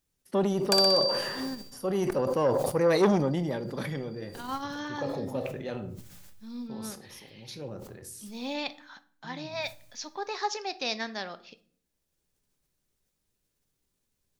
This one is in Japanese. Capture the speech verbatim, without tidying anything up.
ストリート、ストリートとこれは エム のににあるとかいうので、あ僕はこうやってやるんです。うんそううん。そうそう、面白かったです。ねえ、ああれ、うん。そこで初めて、なんだろう、